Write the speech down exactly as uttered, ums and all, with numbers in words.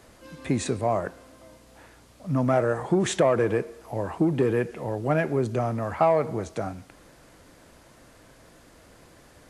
piece of art. No matter who started it, or who did it, or when it was done, or how it was done.